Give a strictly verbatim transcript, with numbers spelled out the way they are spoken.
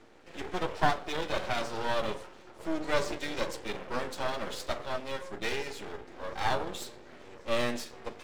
You put a pot there that has a lot of food residue that's been burnt on or stuck on there for days or, or hours, and the